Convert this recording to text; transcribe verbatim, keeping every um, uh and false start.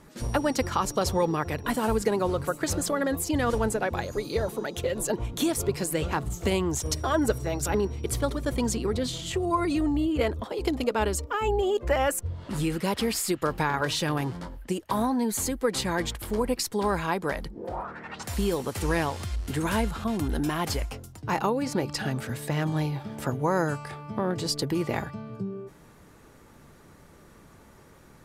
I went to Cost Plus World Market. I thought I was going to go look for Christmas ornaments, you know, the ones that I buy every year for my kids, and gifts because they have things, tons of things. I mean, it's filled with the things that you were just sure you need, and all you can think about is, I need this. You've got your superpower showing. The all-new supercharged Ford Explorer Hybrid. Feel the thrill. Drive home the magic. I always make time for family, for work, or just to be there.